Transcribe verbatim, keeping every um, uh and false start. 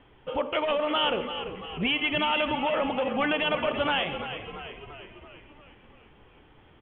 పుట్టగొన్నారు, వీధికి నాలుగు గుళ్ళు కనపడుతున్నాయి.